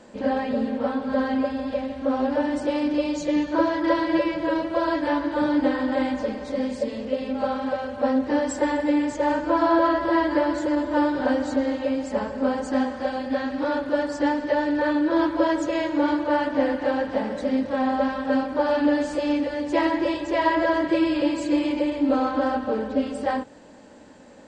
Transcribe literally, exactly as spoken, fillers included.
一个遗忘了你也佛了谢帝释迦那律多波那摩那来紧持悉地摩诃观可萨律萨婆他的十方二十余萨婆萨多南无婆萨多南无婆伽摩诃特多怛侄多诃婆卢悉卢迦帝迦罗帝悉地摩诃菩提萨